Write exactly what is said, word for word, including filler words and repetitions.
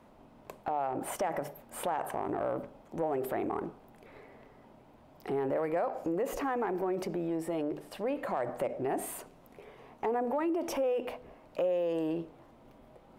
um, stack of slats on, or rolling frame on. And there we go. And this time I'm going to be using three card thickness, and I'm going to take a